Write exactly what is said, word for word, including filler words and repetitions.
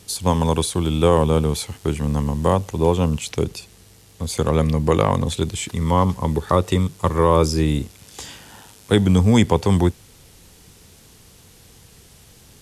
Салам аля расулилля, аля аля сахбе джмин ама ба'д. Продолжаем читать Сир Алям Нубала. У нас следующий имам Абу Хатим ар-Рази. Ибнуху, и потом будет